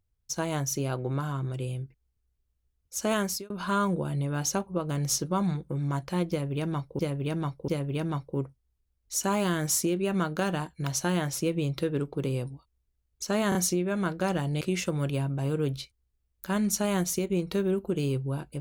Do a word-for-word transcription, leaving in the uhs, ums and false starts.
sayansi yaguma aha murembe. Sayansi y'obuhangwa nebaasa kubaganisibwamu omu mataagi abiri amakuru abiri amakuru abiri amakuru. Sayansi y'ebyamagara na sayansi y'ebintu ebirikureebwa. Sayansi y'ebyamagara n'eishomo rya biology kandi sayansi y'ebintu ebirikureebwa